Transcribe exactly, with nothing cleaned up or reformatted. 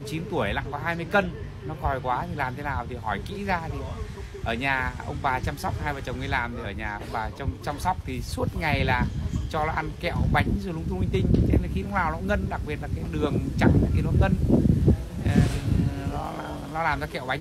chín tuổi nặng có hai mươi cân, nó còi quá thì làm thế nào, thì hỏi kỹ ra thì ở nhà ông bà chăm sóc, hai vợ chồng đi làm thì ở nhà ông bà chăm, chăm sóc thì suốt ngày là cho nó ăn kẹo bánh rồi lung tung linh tinh, thế nên khi lúc nào nó ngân, đặc biệt là cái đường trắng thì nó ngân, nó, nó làm ra kẹo bánh.